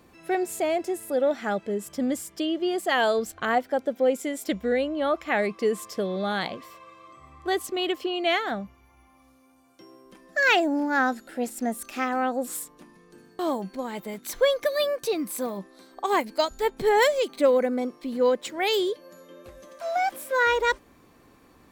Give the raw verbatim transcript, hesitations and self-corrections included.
From Santa's little helpers to mischievous elves, I've got the voices to bring your characters to life. Let's meet a few now. I love Christmas carols. Oh, by the twinkling tinsel, I've got the perfect ornament for your tree. Let's light up